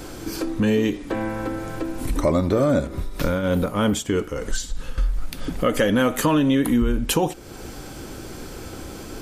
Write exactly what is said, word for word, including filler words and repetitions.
Me, Colin Dyer. And I'm Stuart Burks. Okay, now, Colin, you, you were talking...